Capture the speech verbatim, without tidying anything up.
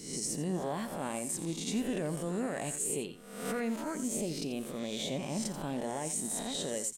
smooth lap lines with Juvederm Velour X C. For important safety information and to find a licensed specialist,